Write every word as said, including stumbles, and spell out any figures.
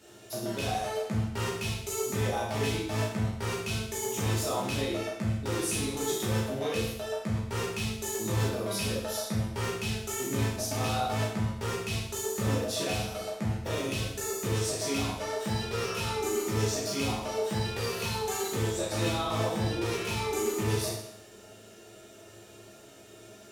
to the back. V I P, drinks on me. Let me see what you're talking with. Look at those hips. You make me smile. Go ahead, child. Hey, get your sexy on. Get your sexy on. Get your sexy on.